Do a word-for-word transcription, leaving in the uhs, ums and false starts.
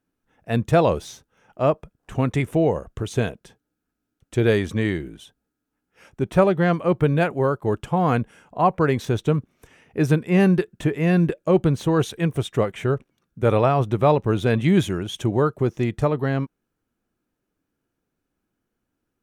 and Telos up twenty-four percent. Today's news. The Telegram Open Network, or T O N, operating system is an end-to-end open-source infrastructure that allows developers and users to work with the Telegram